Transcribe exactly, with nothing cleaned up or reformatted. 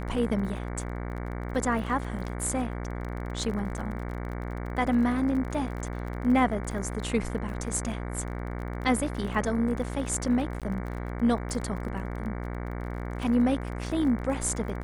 pay them yet. But I have heard it said," she went on, "that a man in debt never tells the truth about his debts, as if he had only the face to make them, not to talk about them. Can you make a clean breast of it